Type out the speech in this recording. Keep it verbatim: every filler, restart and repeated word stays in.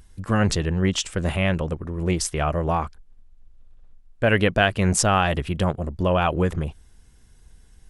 He grunted and reached for the handle that would release the outer lock. "Better get back inside if you don't want to blow out with me."